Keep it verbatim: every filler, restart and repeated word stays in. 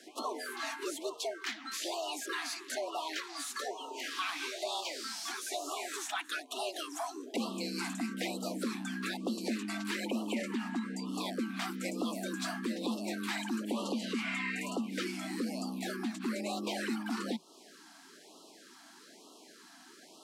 Both is with your glass smashing till I lose school. I hear that. Sit home just like a kangaroo. Kangaroo. I be a kangaroo. Yeah, I'm my feet jumping like a kangaroo. Yeah, yeah, bring that down.